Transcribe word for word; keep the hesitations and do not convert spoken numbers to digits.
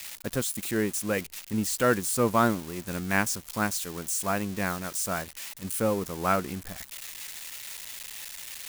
I touched the curate's leg, and he started so violently that a mass of plaster went sliding down outside and fell with a loud impact.